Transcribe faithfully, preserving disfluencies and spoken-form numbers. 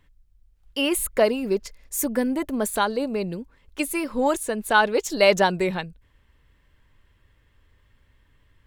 ਇਸ ਕਰੀ ਵਿੱਚ ਸੁਗੰਧਿਤ ਮਸਾਲੇ ਮੈਨੂੰ ਕਿਸੇ ਹੋਰ ਸੰਸਾਰ ਵਿੱਚ ਲੈ ਜਾਂਦੇ ਹਨ।